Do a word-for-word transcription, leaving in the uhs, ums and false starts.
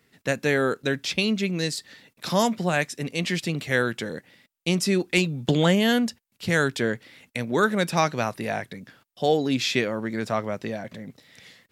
that they're they're changing this complex and interesting character into a bland character, and we're going to talk about the acting. Holy shit, are we going to talk about the acting?